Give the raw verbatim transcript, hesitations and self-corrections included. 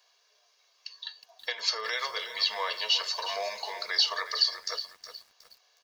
En febrero del mismo año se formó un Congreso Representativo.